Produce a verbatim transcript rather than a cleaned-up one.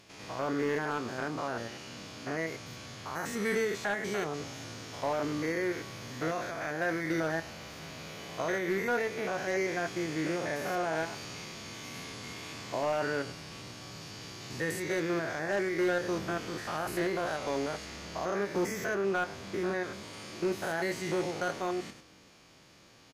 और मेरा नाम धर्मपाल है। मैं आज वीडियो स्टार्ट किया हूँ और मेरे ब्लॉग का पहला वीडियो है और ये वीडियो देख के बताइएगा कि वीडियो कैसा लगा। और जैसे कि अभी मैं पहला वीडियो है तो उतना तो साफ नहीं बता पाऊँगा और मैं कोशिश करूँगा कि मैं उन सारी चीज़ों को कर पाऊँ।